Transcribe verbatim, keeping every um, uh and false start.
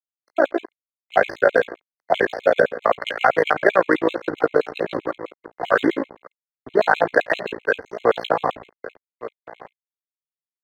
I said it. I said it. I mean, I'm going to re-listen to this anyway. Are you? Yeah, I have to edit this. But, um,